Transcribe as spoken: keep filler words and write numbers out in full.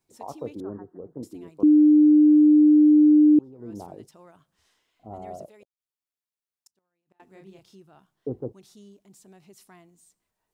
So Team Rachel has an interesting idea really nice. From the Torah. Uh, and there's a very story about Rabbi Akiva when he and some of his friends